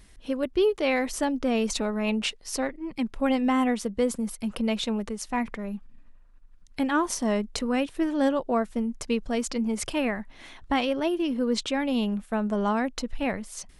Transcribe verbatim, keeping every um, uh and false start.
He would be there some days to arrange certain important matters of business in connection with his factory, and also to wait for the little orphan to be placed in his care by a lady who was journeying from Villars to Paris.